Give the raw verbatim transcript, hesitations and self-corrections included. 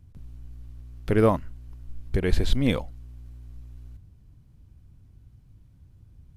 Perdón, pero ese es mío.